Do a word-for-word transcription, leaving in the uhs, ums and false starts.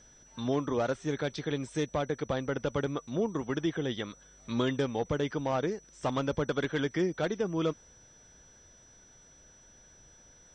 மூன்று அரசியல் கட்சிகளின் செயற்பாட்டுக்கு பயன்படுத்தப்படும் மூன்று விடுதிகளையும் மீண்டும் ஒப்படைக்குமாறு சம்பந்தப்பட்டவர்களுக்கு கடிதம் மூலம்